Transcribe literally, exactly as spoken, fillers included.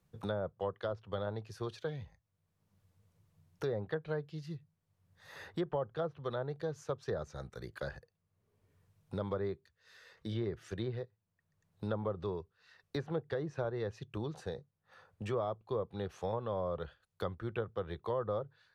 اپنا pod cost بنانے کی سوچ رہے ہیں تو اینکر ٹرائی کیجیے۔ یہ پوڈ کاسٹ بنانے کا سب سے آسان طریقہ ہے۔ نمبر ایک، یہ فری ہے۔ نمبر دو، اس میں کئی سارے ایسی ٹولز ہیں جو آپ کو اپنے فون اور کمپیوٹر پر ریکارڈ اور